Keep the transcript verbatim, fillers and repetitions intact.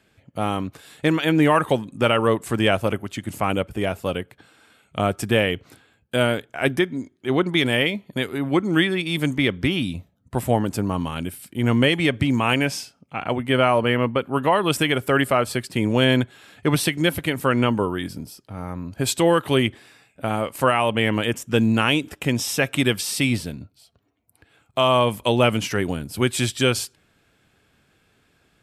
Um, in, in the article that I wrote for The Athletic, which you can find up at The Athletic uh, today, uh, I didn't. It wouldn't be an A, and it, it wouldn't really even be a B performance in my mind. If you know, maybe a B minus, I would give Alabama. But regardless, they get a thirty-five sixteen win. It was significant for a number of reasons. Um, historically, uh, for Alabama, it's the ninth consecutive season of eleven straight wins, which is just